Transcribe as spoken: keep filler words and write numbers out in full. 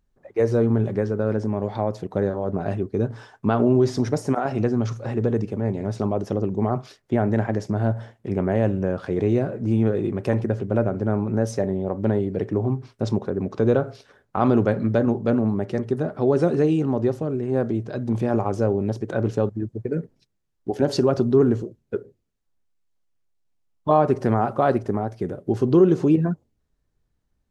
اجازه، يوم الاجازه ده لازم اروح اقعد في القريه واقعد مع اهلي وكده. ما بس مش بس مع اهلي، لازم اشوف اهل بلدي كمان. يعني مثلا بعد صلاه الجمعه في عندنا حاجه اسمها الجمعيه الخيريه دي، مكان كده في البلد عندنا ناس يعني ربنا يبارك لهم، ناس مقتد- مقتدره. عملوا ب- بنوا بنوا مكان كده، هو زي زي المضيفه اللي هي بيتقدم فيها العزاء والناس بتقابل فيها الضيوف وكده. وفي نفس الوقت الدور اللي فوق قاعه اجتماعات، قاعه اجتماعات كده، وفي الدور اللي فوقيها